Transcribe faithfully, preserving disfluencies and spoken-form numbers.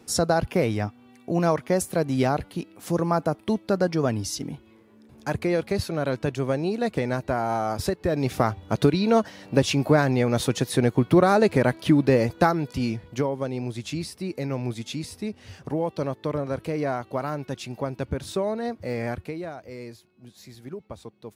Sadarkeia, una orchestra di archi formata tutta da giovanissimi. Archeia Orchestra è una realtà giovanile che è nata sette anni fa a Torino, da cinque anni è un'associazione culturale che racchiude tanti giovani musicisti e non musicisti, ruotano attorno ad Archeia quaranta cinquanta persone e Archeia è, si sviluppa sotto